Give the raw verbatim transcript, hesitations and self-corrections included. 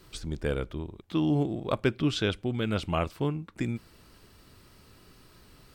στη μητέρα του. Του απαιτούσε, ας πούμε, ένα smartphone, την